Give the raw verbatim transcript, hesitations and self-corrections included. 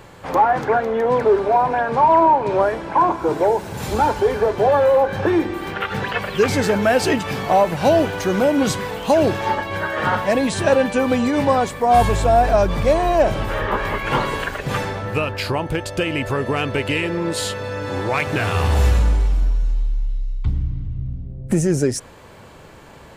I bring you the one and only possible message of world peace. This is a message of hope, tremendous hope. And he said unto me, you must prophesy again. The Trumpet Daily program begins right now. This is a